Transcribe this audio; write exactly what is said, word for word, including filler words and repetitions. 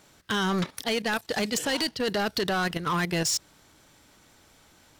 Um, I adopt. I decided to adopt a dog in August.